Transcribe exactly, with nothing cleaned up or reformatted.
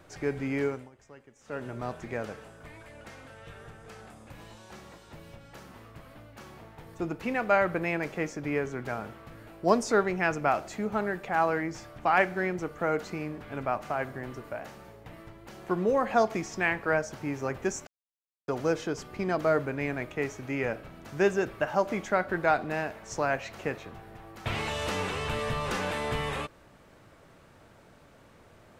It's good to you and looks like it's starting to melt together. So the peanut butter banana quesadillas are done. One serving has about two hundred calories, five grams of protein, and about five grams of fat. For more healthy snack recipes like this delicious peanut butter banana quesadilla, visit the healthy trucker dot net slash kitchen.